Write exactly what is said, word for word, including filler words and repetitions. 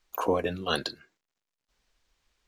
Croydon, London.